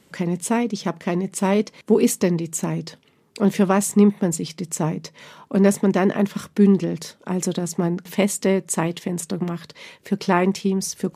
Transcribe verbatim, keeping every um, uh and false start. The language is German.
keine Zeit, ich habe keine Zeit. Wo ist denn die Zeit? Und für was nimmt man sich die Zeit? Und dass man dann einfach bündelt, also dass man feste Zeitfenster macht für Kleinteams, für